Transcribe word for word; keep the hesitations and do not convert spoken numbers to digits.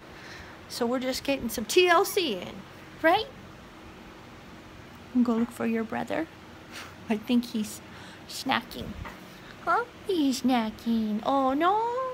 So we're just getting some T L C in, right? Go look for your brother. I think he's snacking. Huh? He's snacking. Oh no.